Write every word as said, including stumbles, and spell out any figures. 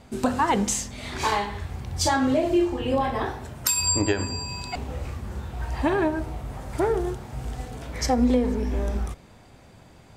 Bad. Uh, cha mlevi huliwa na ngembo. Ha. Ha. Cha mlevi. Mm.